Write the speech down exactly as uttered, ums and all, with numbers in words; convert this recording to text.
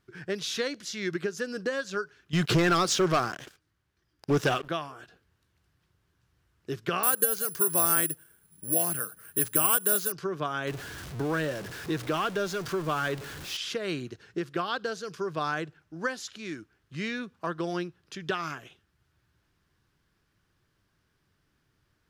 and shapes you, because in the desert, you cannot survive without God. If God doesn't provide water, if God doesn't provide bread, if God doesn't provide shade, if God doesn't provide rescue, you are going to die.